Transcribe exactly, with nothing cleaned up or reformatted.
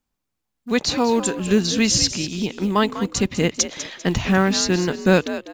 Witold Luzzwisky, Michael Tippett, and Harrison Burton.